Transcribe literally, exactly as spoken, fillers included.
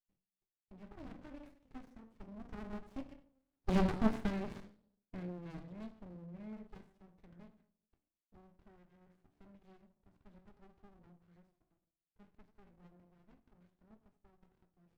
Du coup, on n'a pas d'explication sur l'internatique. Je transfère une nuit ou une question publique. Donc, euh, ça me gêne parce que j'ai pas trop le temps. Donc, je sais qu'est-ce que je dois améliorer pour justement passer à votre page.